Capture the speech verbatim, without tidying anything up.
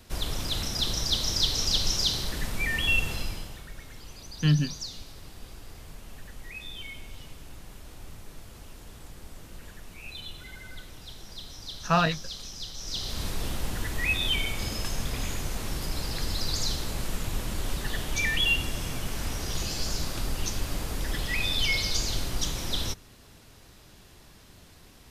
हम्म हम्म। हाँ एक।